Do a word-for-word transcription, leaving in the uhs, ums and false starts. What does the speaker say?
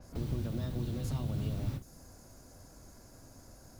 กูคุยกับแม่กูจะไม่เศร้ากว่านี้เหรอ